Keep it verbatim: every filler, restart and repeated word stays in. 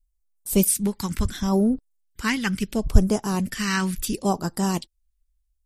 Facebook ของพวกเฮาภายหลังที่พวกเพิ่นได้อ่านข่าวที่ออกอากาศ